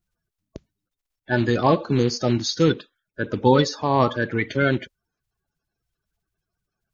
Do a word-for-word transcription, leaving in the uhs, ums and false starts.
And the alchemist understood that the boy's heart had returned to